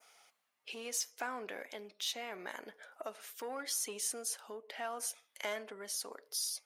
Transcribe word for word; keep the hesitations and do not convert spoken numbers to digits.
He is founder and chairman of Four Seasons Hotels and Resorts.